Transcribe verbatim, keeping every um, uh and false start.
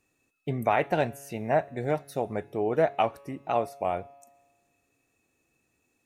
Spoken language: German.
Im weiteren Sinne gehört zur Methode auch die Auswahl.